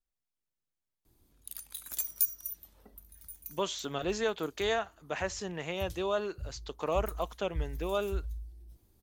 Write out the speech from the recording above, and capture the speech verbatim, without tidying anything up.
بص، ماليزيا وتركيا بحس ان هي دول استقرار اكتر من دول